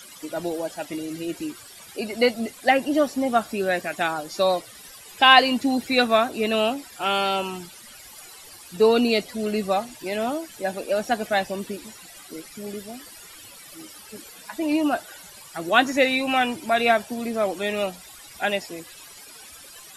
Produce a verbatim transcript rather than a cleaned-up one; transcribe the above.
about what's happening in Haiti. It, it, like, it just never feel right at all. So, call in two favor, you know. Um, donate two liver, you know. You have to, you have to sacrifice some things. Two liver. I think human. I want to say the human body have two liver, but you know, honestly,